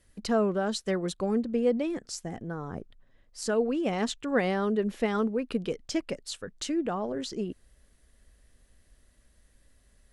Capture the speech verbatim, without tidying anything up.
He told us there was going to be a dance that night, so we asked around and found we could get tickets for two dollars each.